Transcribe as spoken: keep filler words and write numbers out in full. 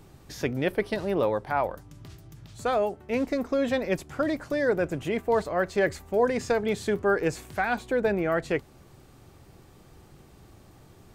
significantly lower power. So, in conclusion, it's pretty clear that the GeForce R T X forty seventy Super is faster than the R T X